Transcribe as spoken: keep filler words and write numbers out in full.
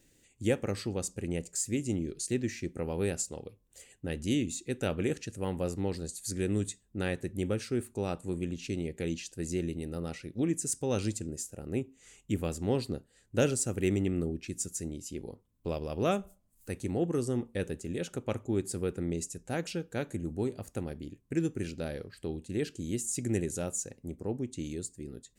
Я прошу вас принять к сведению следующие правовые основы. Надеюсь, это облегчит вам возможность взглянуть на этот небольшой вклад в увеличение количества зелени на нашей улице с положительной стороны и, возможно, даже со временем научиться ценить его. Бла-бла-бла. Таким образом, эта тележка паркуется в этом месте так же, как и любой автомобиль. Предупреждаю, что у тележки есть сигнализация, не пробуйте ее сдвинуть.